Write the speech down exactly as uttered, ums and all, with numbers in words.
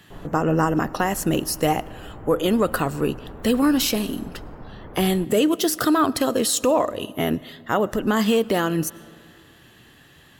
About a lot of my classmates that were in recovery, they weren't ashamed. And they would just come out and tell their story. And I would put my head down and